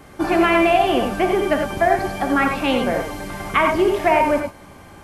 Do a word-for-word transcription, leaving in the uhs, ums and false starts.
To my maid, this is the first of my chambers. As you tread with